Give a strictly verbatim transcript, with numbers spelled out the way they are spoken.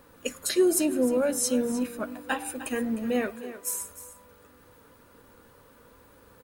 Exclusive award ceremony for African Americans.